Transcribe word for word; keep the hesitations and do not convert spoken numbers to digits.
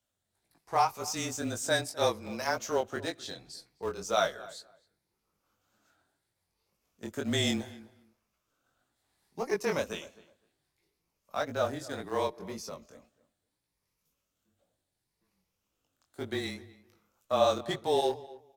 Prophecies in the sense of natural predictions or desires. It could mean, look at Timothy. I can tell he's going to grow up to be something. Could be uh, the people